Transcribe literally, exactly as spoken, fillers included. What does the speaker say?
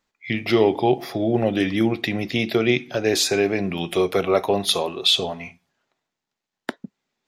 Il gioco fu uno degli ultimi titoli ad essere venduto per la console Sony.